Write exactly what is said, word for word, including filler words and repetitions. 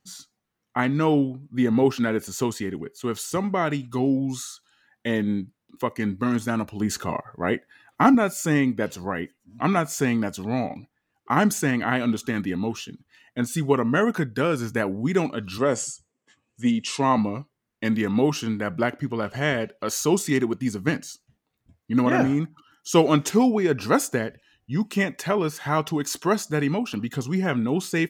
I know the emotion that it's associated with. So if somebody goes and fucking burns down a police car, right? I'm not saying that's right. I'm not saying that's wrong. I'm saying I understand the emotion. And see, what America does is that we don't address the trauma and the emotion that Black people have had associated with these events. You know what yeah. I mean? So until we address that, you can't tell us how to express that emotion because we have no safe